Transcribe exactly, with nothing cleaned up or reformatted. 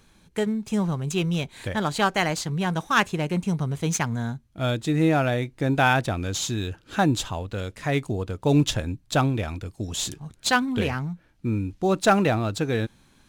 跟听众朋友们见面。那老师要带来什么样的话题来跟听众朋友们分享呢？呃，今天要来跟大家讲的是汉朝的开国的功臣张良的故事。哦、张良，嗯，不过张良啊，这个人